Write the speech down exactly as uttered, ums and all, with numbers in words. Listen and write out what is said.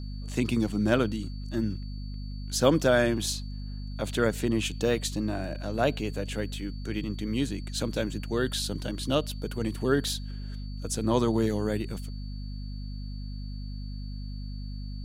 thinking of a melody, and sometimes after I finish a text and I, I like it, I try to put it into music. Sometimes it works, sometimes not, but when it works, that's another way already of